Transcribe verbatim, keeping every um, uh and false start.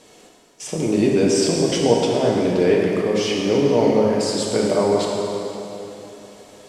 Suddenly there's so much more time in a day because she no longer has to spend hours